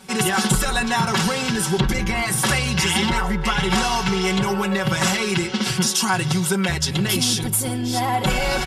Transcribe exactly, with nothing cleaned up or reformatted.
Yeah. Selling out arenas with big ass stages, and everybody loved me and no one ever hated. Just try to use imagination. Can't pretend that